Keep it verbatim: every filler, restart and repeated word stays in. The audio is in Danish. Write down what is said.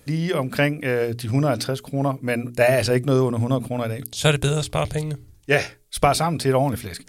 lige omkring øh, de et hundrede og halvtreds kroner, men der er altså ikke noget under hundrede kroner i dag. Så er det bedre at spare pengene. Ja, spare sammen til et ordentligt flæsk.